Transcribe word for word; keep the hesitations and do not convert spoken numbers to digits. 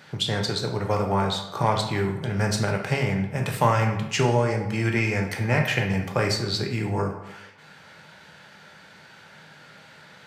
circumstances that would have otherwise caused you an immense amount of pain, and to find joy and beauty and connection in places that you were